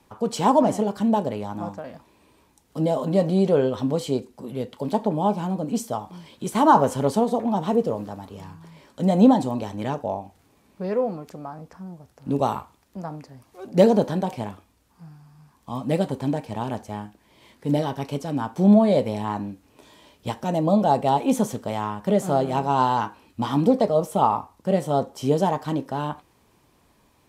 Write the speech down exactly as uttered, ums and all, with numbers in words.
자꾸 지하고만 있으려고 한다 그래 야는. 맞아요. 언니, 언니 니를 한 번씩 꼼짝도 못하게 하는 건 있어. 음. 이 삼합은 서로서로 조금만 합이 들어온단 말이야. 음. 언니가 니만 좋은 게 아니라고. 외로움을 좀 많이 타는 것 같아. 누가? 남자애. 내가 더 탄다 해라. 음. 어, 내가 더 탄다 해라 알았지? 그 내가 아까 했잖아. 부모에 대한 약간의 뭔가가 있었을 거야. 그래서 음. 야가 마음 둘 데가 없어. 그래서 지 여자라 하니까